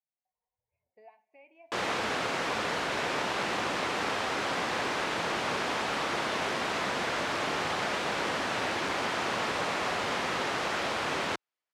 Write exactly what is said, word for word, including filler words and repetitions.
La serie...